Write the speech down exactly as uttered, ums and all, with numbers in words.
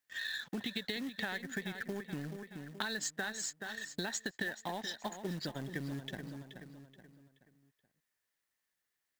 Und die Gedenktage für die Toten, alles das lastete auch auf unseren Gemütern.